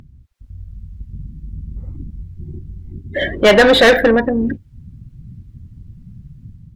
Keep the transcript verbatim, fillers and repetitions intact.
يعني ده مش عيب في المكنة؟